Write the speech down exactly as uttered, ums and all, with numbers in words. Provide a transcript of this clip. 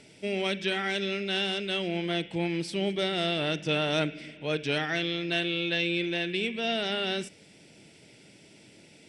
وجعلنا نومكم سباتا وجعلنا الليل لباسا